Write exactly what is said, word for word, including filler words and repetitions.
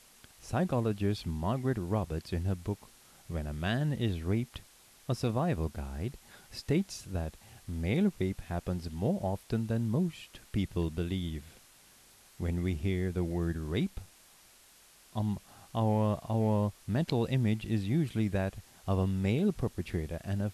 Psychologist Margaret Roberts, in her book When a Man is Raped, A Survival Guide, states that male rape happens more often than most people believe. When we hear the word rape, um, our, our mental image is usually that of a male perpetrator and a